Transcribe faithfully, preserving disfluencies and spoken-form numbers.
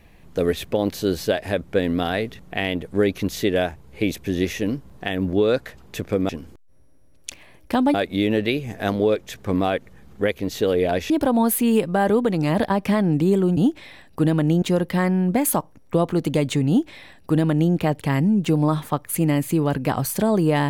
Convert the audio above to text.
the responses that have been made and reconsider his position and work to promote unity and work to promote reconciliation. Promosi baru mendengar akan dilunyi guna meningcurkan besok dua puluh tiga Juni guna meningkatkan jumlah vaksinasi warga Australia